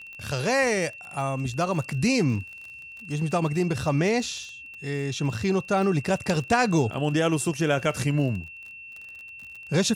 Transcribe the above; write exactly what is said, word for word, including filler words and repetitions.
אחרי המשדר המקדים, יש משדר מקדים בחמש, שמכין אותנו לקראת קרטגו. המונדיאל הוא סוג של להקת חימום. רשת